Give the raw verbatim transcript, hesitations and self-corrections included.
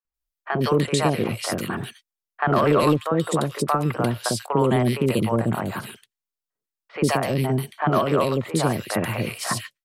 Hän tunsi järjestelmän. Hän oli ollut toistuvasti vankilassa kuluneen viiden vuoden ajan. Sitä ennen hän oli ollut sisäperheissä.